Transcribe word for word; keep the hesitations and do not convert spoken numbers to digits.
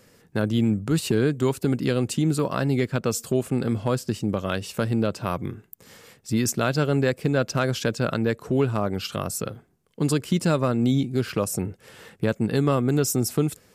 Nadine Büchel durfte mit ihrem Team so einige Katastrophen im häuslichen Bereich verhindert haben. Sie ist Leiterin der Kindertagesstätte an der Kohlhagenstraße. Unsere Kita war nie geschlossen. Wir hatten immer mindestens fünf